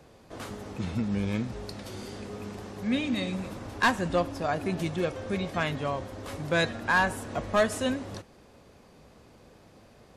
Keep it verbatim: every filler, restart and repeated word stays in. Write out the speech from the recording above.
Meaning? Meaning, as a doctor, I think you do a pretty fine job. But as a person,